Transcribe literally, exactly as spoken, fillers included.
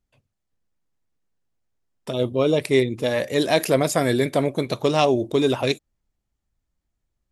طيب بقول لك ايه، انت ايه الاكله مثلا اللي انت ممكن تاكلها وكل اللي حواليك؟